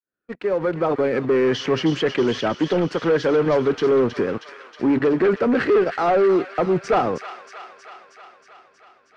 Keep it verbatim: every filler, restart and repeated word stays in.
עובד ב-שלושים שקל לשעה, פתאום הוא צריך לשלם לעובד שלו יותר, הוא יגלגל את המחיר על המוצר.